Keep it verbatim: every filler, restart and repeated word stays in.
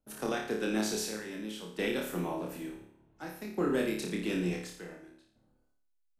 I've collected the necessary initial data from all of you. I think we're ready to begin the experiment.